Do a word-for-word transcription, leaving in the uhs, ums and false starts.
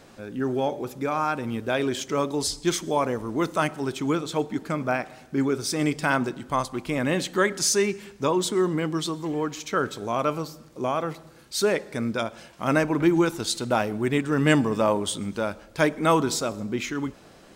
uh, your walk with God and your daily struggles, just whatever. We're thankful that you're with us. Hope you'll come back, be with us anytime that you possibly can. And it's great to see those who are members of the Lord's church. A lot of us, a lot are sick and uh, unable to be with us today. We need to remember those and uh, take notice of them. Be sure we